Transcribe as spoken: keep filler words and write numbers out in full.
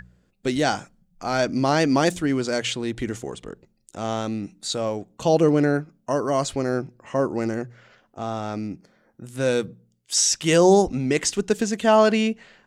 but yeah, I my my three was actually Peter Forsberg. Um, so Calder winner, Art Ross winner, Hart winner. Um, the skill mixed with the physicality.